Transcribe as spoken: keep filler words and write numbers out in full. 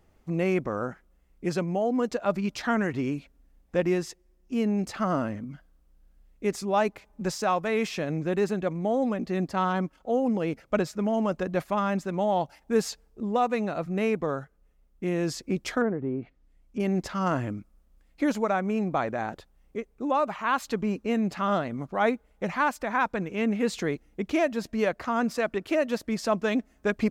neighbor is a moment of eternity that is in time. It's like the salvation that isn't a moment in time only, but it's the moment that defines them all. This loving of neighbor is eternity in time. Here's what I mean by that. It, love has to be in time, right? It has to happen in history. It can't just be a concept. It can't just be something that people